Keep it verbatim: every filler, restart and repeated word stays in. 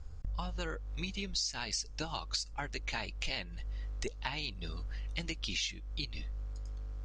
Other medium-sized dogs are the Kai Ken, the Ainu, and the Kishu Inu.